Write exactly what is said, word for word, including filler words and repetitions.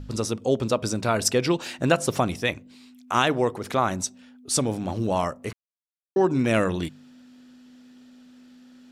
Opens, opens up his entire schedule. And that's the funny thing. I work with clients, some of them who are extraordinarily